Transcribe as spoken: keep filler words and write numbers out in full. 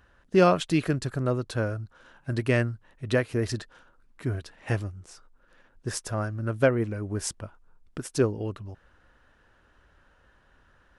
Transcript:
The Archdeacon took another turn, and again ejaculated, "Good heavens!" this time in a very low whisper, but still audible.